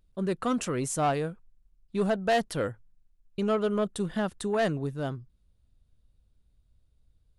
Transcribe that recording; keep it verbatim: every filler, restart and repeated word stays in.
On the contrary, sire, you had better, in order not to have to end with them."